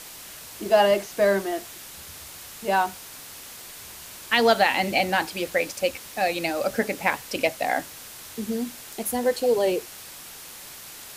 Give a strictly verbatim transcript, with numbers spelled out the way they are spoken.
You gotta experiment. Yeah. I love that, and, and not to be afraid to take, uh, you know, a crooked path to get there. Mm-hmm. It's never too late.